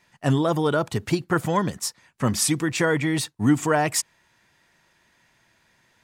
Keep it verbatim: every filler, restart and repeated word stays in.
and level it up to peak performance. From superchargers, roof racks,